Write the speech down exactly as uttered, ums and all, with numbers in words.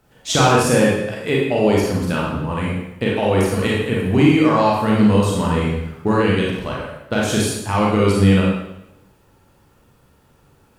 Shada said, it always comes down to money. It always comes, if, if we are offering the most money, we're going to get the player. That's just how it goes in the N F L.